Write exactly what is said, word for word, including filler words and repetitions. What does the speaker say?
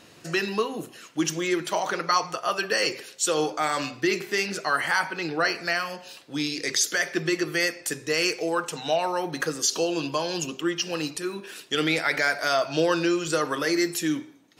been moved, which we were talking about the other day. So um, big things are happening right now. We expect a big event today or tomorrow because of Skull and Bones with three twenty-two. You know what I mean? I got uh, more news uh, related to